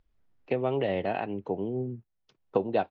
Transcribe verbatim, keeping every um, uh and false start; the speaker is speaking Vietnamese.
Cái vấn đề đó anh cũng cũng gặp